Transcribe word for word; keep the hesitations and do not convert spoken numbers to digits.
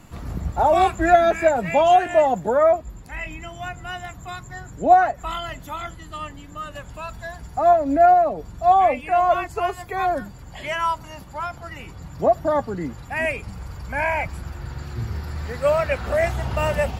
I'll whoop your ass at volleyball, bro. Hey, you know what, motherfucker? What? I'm filing charges on you, motherfucker. Oh, no. Oh, hey, God, I'm so scared. Get off of this property. What property? Hey, Max, you're going to prison, motherfucker.